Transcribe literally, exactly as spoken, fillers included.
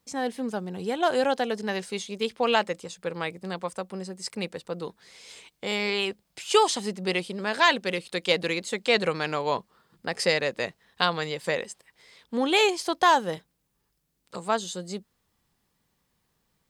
Στην αδελφή μου θα μείνω γέλο. Ρώτα, λέω, την αδελφή σου, γιατί έχει πολλά τέτοια σούπερ μάρκετ. Είναι από αυτά που είναι σαν τις κνήπες παντού. Ε, ποιος σε αυτή την περιοχή, είναι μεγάλη περιοχή το κέντρο, γιατί στο κέντρο μένω εγώ, να ξέρετε, άμα ενδιαφέρεστε. Μου λέει στο τάδε. Το βάζω στο τζι